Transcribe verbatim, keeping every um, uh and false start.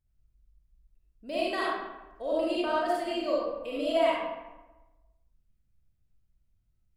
मेघना, ओह् मिगी बापस करी देओ। एह् मेरा ऐ!